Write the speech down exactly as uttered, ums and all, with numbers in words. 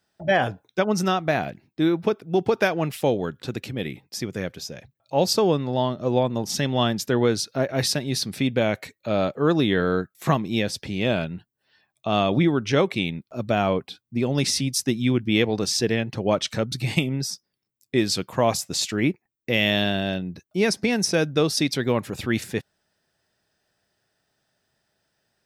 bad. That one's not bad. We'll put we'll put that one forward to the committee, see what they have to say. Also, along along the same lines, there was I, I sent you some feedback uh, earlier from E S P N. Uh, we were joking about the only seats that you would be able to sit in to watch Cubs games is across the street, and E S P N said those seats are going for three hundred fifty dollars.